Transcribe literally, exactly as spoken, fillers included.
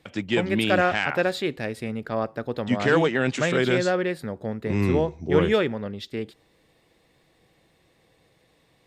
今月から新しい体制に変わったこともあり、毎日 エーダブリューエス のコンテンツをより良いものにしていき